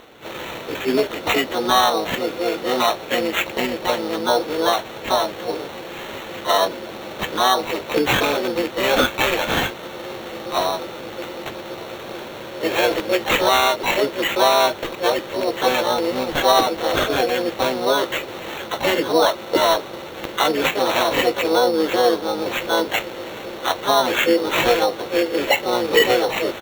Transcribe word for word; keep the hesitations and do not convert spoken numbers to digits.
If you look at people now, they're not finished anything remotely like time for them. Um, now it's a two-sided airforce. Um, it has a big slide, a super slide, got a full fan on the inside, I said everything works. I tell you what, uh, I'm just going to have such a low reserve on this, folks. I promise you, we'll set up the biggest one to